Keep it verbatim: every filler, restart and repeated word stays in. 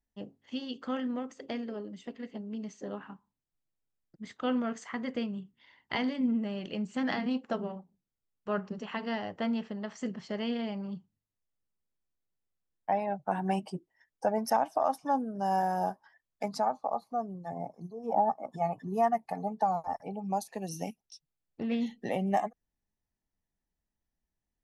في كارل ماركس قال، ولا مش فاكرة كان مين الصراحة، مش كارل ماركس، حد تاني، قال ان الانسان اناني بطبعه. برضو دي حاجة تانية في النفس البشرية يعني. ايوه فهماكي. طب انت عارفه اصلا آه، انت عارفه اصلا آه، ليه أنا يعني ليه انا اتكلمت على ايلون ماسك بالذات؟ ليه؟ لان انا